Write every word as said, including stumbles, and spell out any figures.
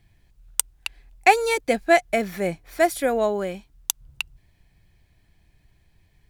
Enye teƒe eve fesrewɔwɔe.